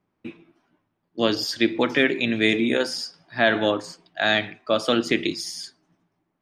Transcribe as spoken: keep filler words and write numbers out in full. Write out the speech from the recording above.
Was reported in various harbors and coastal cities.